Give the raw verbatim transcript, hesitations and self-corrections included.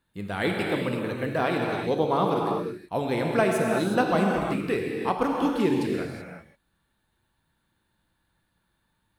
இந்த ஐடி கம்பெனிகளை கண்டா எனக்கு கோபமா வருது. அவங்க எம்ப்ளாயிஸை நல்லா பயன்படுத்திக்கிட்டு அப்புறம் தூக்கி எறிஞ்சிடுறாங்க.